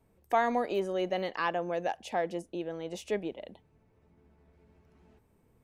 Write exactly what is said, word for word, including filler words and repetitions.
far more easily than an atom where that charge is evenly distributed.